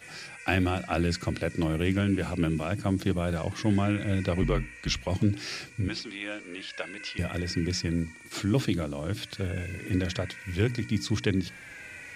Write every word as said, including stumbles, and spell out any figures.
Einmal alles komplett neu regeln. Wir haben im Wahlkampf, wir beide auch schon mal äh, darüber gesprochen. Müssen wir nicht, damit hier alles ein bisschen fluffiger läuft, äh, in der Stadt wirklich die Zuständigkeit